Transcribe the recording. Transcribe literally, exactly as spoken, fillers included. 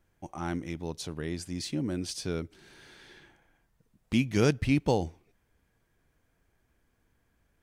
I'm able to raise these humans to be good people.